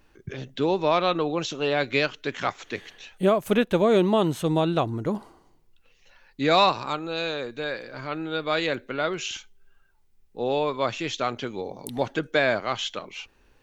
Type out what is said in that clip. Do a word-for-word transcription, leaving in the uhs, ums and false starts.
Da var det noen som reagerte kraftig. Ja, for dette var jo en mann som var lam da. Ja, han, det, han var hjelpeløs og var ikke i stand til å gå. Måtte bæres altså.